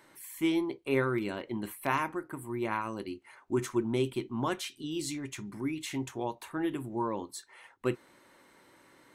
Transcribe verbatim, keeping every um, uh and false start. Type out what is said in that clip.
thin area in the fabric of reality, which would make it much easier to breach into alternative worlds. But